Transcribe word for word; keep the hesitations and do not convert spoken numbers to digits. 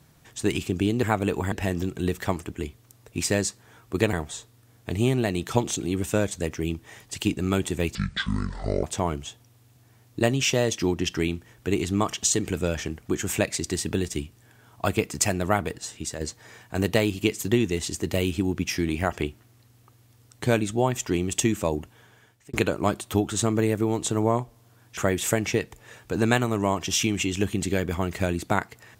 so that he can be in to have a little independent and live comfortably. He says, we're going to house, and he and Lenny constantly refer to their dream to keep them motivated during hard times. Lenny shares George's dream, but it is a much simpler version, which reflects his disability. I get to tend the rabbits, he says, and the day he gets to do this is the day he will be truly happy. Curly's wife's dream is twofold. I think I don't like to talk to somebody every once in a while. She craves friendship, but the men on the ranch assume she is looking to go behind Curly's back